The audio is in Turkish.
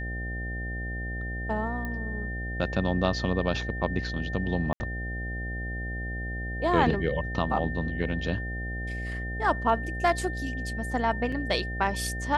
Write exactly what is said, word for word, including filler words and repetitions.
Aa. Zaten ondan sonra da başka public sunucuda bulunmadım. Yani Böyle bir ortam olduğunu görünce. ya public'ler çok ilginç. Mesela benim de ilk başta